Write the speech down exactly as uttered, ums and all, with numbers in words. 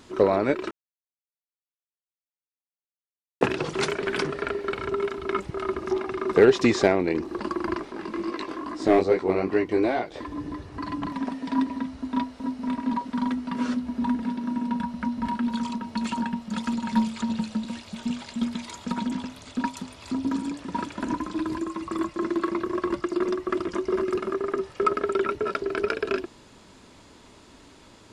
Go on it. Thirsty sounding. Sounds like when I'm drinking that.